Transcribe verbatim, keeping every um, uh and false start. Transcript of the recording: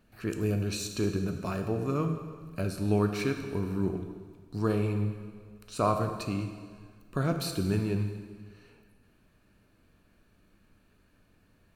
accurately understood in the Bible, though, as lordship or rule, reign, sovereignty, perhaps dominion.